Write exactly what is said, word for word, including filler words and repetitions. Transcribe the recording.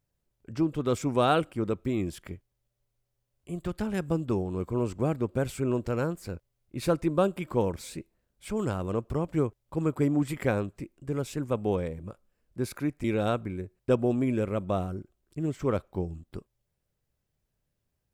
giunto da Suwałki o da Pinsk. In totale abbandono e con lo sguardo perso in lontananza, i saltimbanchi corsi suonavano proprio come quei musicanti della selva boema, descritti irabile da Baumille Rabal in un suo racconto.